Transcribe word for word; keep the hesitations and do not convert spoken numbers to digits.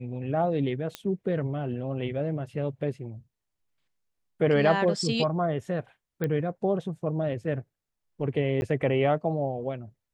ningún lado y le iba súper mal, ¿no? Le iba demasiado pésimo. Pero era Claro, por su sí, forma de ser, pero era por su forma de ser, porque se creía como, bueno.